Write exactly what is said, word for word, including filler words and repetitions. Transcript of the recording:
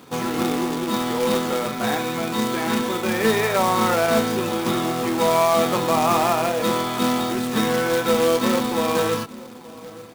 Your commandments stand, for they are absolute. You are the light.